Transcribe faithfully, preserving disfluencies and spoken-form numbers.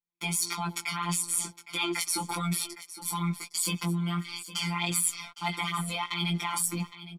des Podcasts Denkzukunft vom Sibuna Kreis. Heute haben wir einen Gast mit